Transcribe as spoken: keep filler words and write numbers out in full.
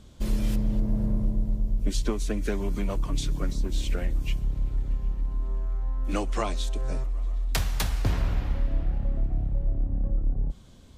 You still think there will be no consequences, Strange? No price to pay.